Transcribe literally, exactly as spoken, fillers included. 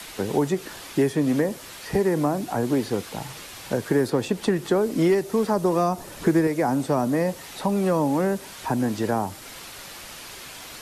오직 예수님의 세례만 알고 있었다. 그래서 십칠 절 이에 두 사도가 그들에게 안수하매 성령을 받는지라.